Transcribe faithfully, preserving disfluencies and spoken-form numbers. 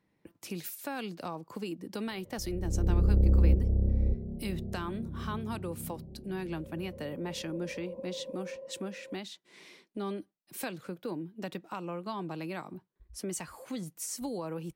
till följd av covid. De märkte alltså inte ens att han var sjuk i covid. Utan han har då fått, nu har jag glömt vad den heter, mesh or mushy, mesh, mush, smush, mesh. Någon följdsjukdom där typ alla organ bara lägger av. Som är så här skitsvår att hitta